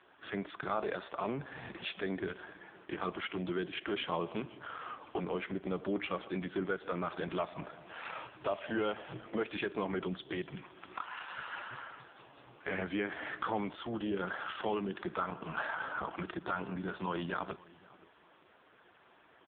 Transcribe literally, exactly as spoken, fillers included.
fängt es gerade erst an. Ich denke, die halbe Stunde werde ich durchhalten und euch mit einer Botschaft in die Silvesternacht entlassen. Dafür möchte ich jetzt noch mit uns beten. Herr, wir kommen zu dir voll mit Gedanken, auch mit Gedanken, die das neue Jahr betrifft.